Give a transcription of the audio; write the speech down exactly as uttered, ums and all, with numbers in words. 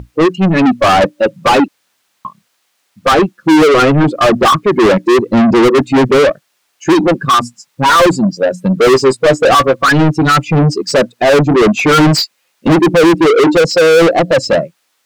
thirteen ninety-five at Byte. Byte clear liners are doctor-directed and delivered to your door. Treatment costs thousands less than braces, plus they offer financing options, accept eligible insurance, and you can pay with your H S A, F S A.